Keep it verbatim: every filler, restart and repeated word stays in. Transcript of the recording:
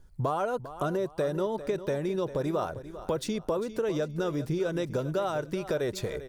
બાળક અને તેનો કે તેણીનો પરિવાર પછી પવિત્ર યજ્ઞ વિધિ અને ગંગા આરતી કરે છે.